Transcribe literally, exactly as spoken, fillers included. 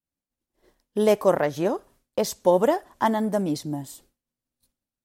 L'ecoregió és pobra en endemismes.